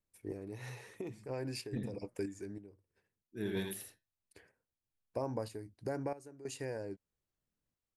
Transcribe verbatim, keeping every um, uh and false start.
Yani aynı şey taraftayız, emin ol. Evet. Bambaşka. Ben bazen böyle şey hayal ediyorum.